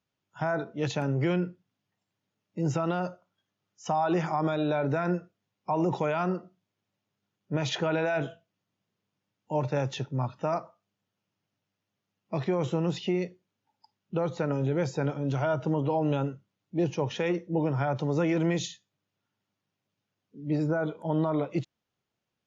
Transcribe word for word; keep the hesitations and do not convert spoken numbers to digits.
her geçen gün insanı salih amellerden alıkoyan meşgaleler ortaya çıkmakta. Bakıyorsunuz ki dört sene önce, beş sene önce hayatımızda olmayan birçok şey bugün hayatımıza girmiş. Bizler onlarla iç